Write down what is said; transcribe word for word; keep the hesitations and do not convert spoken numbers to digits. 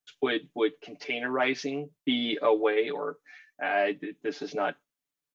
would would containerizing be a way, or uh, this is not